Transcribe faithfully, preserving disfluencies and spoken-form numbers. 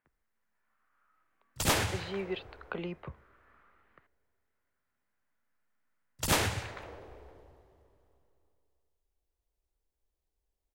Зиверт клип.